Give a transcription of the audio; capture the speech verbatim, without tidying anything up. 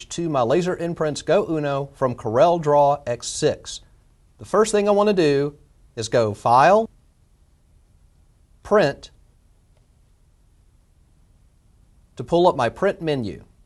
to my Laser Imprints Go Uno from Corel Draw X six. The first thing I want to do is go File, Print, to pull up my print menu.